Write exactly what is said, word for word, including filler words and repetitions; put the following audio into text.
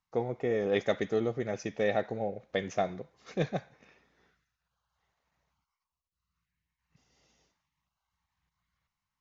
Como que el capítulo final sí te deja como pensando.